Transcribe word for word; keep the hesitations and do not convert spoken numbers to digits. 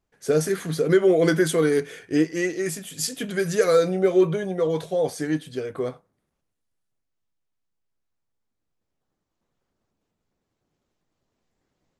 C'est assez fou ça. Mais bon, on était sur les. Et, et, et si tu, si tu devais dire un numéro deux, numéro trois en série, tu dirais quoi?